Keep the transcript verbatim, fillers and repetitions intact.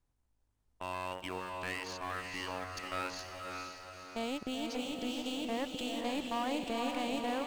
All your days are beyond us. A B C D E F G H I J K L